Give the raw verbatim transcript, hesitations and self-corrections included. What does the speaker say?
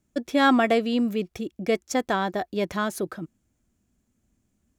അയോദ്ധ്യാമടവീം വിദ്ധി ഗച്ഛ താത യഥാസുഖം